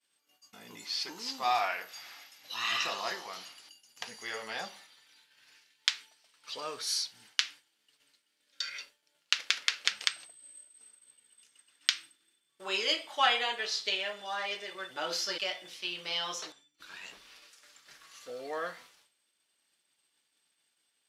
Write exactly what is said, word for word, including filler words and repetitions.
ninety-six point five. Wow. That's a light one. I think we have a male? Close. We didn't quite understand why they were mostly getting females. Go ahead. Four.